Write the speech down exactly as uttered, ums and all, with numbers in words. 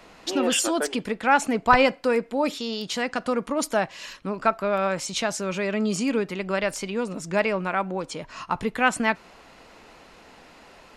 Конечно, Высоцкий, прекрасный поэт той эпохи и человек, который просто, ну, как э, сейчас уже иронизируют или говорят серьезно, сгорел на работе, а прекрасный